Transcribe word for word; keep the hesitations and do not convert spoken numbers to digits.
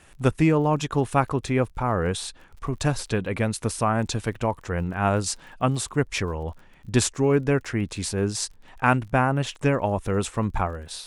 The theological faculty of Paris protested against the scientific doctrine as unscriptural, destroyed their treatises, and banished their authors from Paris.